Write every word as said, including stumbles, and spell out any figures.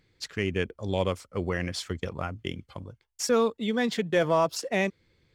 it's created a lot of awareness for GitLab being public. So you mentioned DevOps, and